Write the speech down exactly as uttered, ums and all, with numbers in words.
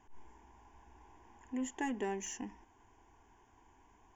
листай дальше